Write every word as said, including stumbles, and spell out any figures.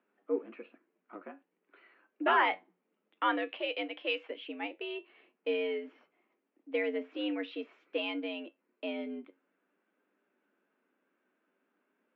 Oh, interesting. Okay. But um, on the ca- in the case that she might be, is there is a scene where she's standing in